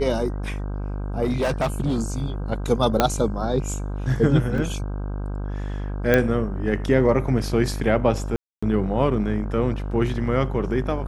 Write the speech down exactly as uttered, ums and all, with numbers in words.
É, aí, aí já tá friozinho, a cama abraça mais. É difícil. É, não. E aqui agora começou a esfriar bastante onde eu moro, né? Então, tipo, hoje de manhã eu acordei e tava